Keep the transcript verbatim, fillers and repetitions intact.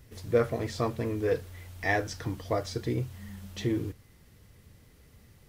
It's definitely something that adds complexity to